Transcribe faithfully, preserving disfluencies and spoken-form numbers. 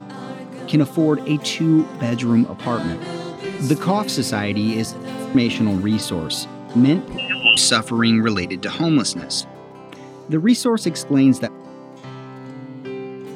can afford a two-bedroom apartment. The Cough Society is an informational resource meant for suffering related to homelessness. The resource explains that